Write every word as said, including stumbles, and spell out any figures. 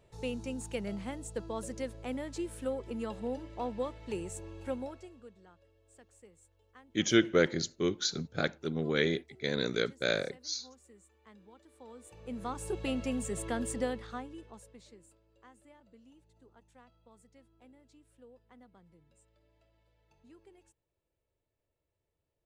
Paintings can enhance the positive energy flow in your home or workplace, promoting good luck, success, and he took back his books and packed them away again in their bags. Seven horses and waterfalls in Vastu paintings is considered highly auspicious, as they are believed to attract positive energy flow and abundance. You can